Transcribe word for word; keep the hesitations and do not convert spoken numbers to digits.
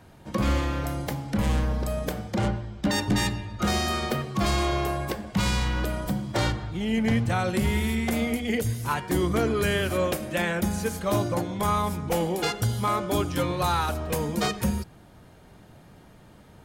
In Italy, I do a little dance. It's called the mambo, mambo gelato.